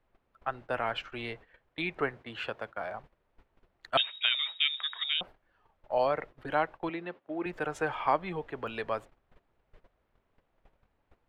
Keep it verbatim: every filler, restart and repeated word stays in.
अंतर्राष्ट्रीय T twenty शतक आया और विराट कोहली ने पूरी तरह से हावी होकर बल्लेबाजी